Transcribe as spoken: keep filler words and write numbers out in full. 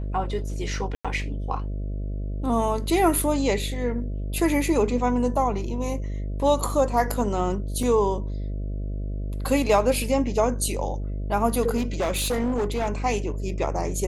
然后就自己说不了什么话。嗯，这样说也是，确实是有这方面的道理。因为播客它可能就可以聊的时间比较久，然后就可以比较深入，这样他也就可以表达一些